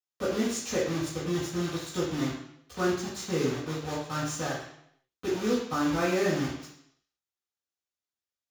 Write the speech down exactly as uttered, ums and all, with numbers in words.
But this trick must have misunderstood me. Twenty-two was what I said. But you'll find I earn it.